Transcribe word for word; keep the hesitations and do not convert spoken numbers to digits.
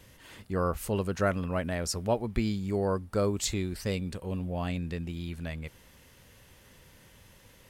you're full of adrenaline right now. So what would be your go-to thing to unwind in the evening?